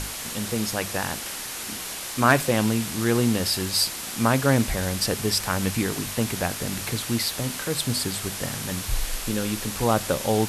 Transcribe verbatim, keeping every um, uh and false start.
and things like that. My family really misses my grandparents at this time of year. We think about them because we spent Christmases with them, and you know, you can pull out the old